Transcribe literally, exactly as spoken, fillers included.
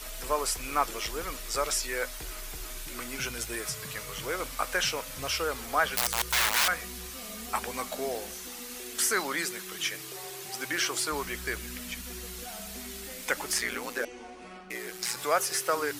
здавалось надважливим, зараз є, мені вже не здається таким важливим, а те, що на що я майже не звертаю уваги, або на кого, в силу різних причин, здебільшого в силу об'єктивних причин. Так оці люди в ситуації стали